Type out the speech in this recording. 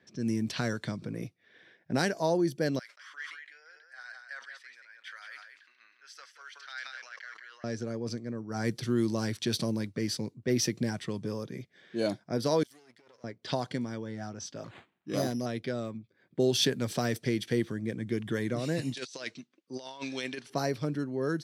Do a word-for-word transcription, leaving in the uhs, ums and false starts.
in the entire company. And I'd always been like pretty good at everything that I tried. Mm-hmm. This is the first time that like I realized that I wasn't going to ride through life just on like basic, basic natural ability. Yeah. I was always really good at like talking my way out of stuff. Yeah. And like, um, bullshitting a five page paper and getting a good grade on it and just like long winded five hundred words.